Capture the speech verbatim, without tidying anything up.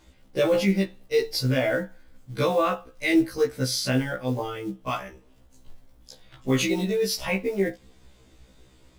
Then once you hit it to there, go up and click the center align button. What you're going to do is type in your